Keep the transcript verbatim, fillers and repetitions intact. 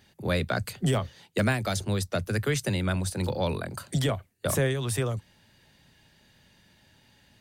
way back. Ja, ja mä en kanssa muista, että tätä Kristeniä mä en muista niinku ollenkaan. Ja, se ei ollut silloin.